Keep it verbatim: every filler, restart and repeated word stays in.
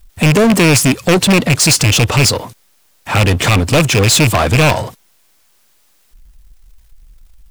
And then there's the ultimate existential puzzle. How did Comet Lovejoy survive it all?